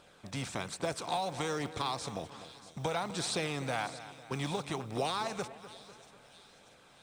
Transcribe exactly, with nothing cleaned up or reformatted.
defense. That's all very possible. But I'm just saying that when you look at why the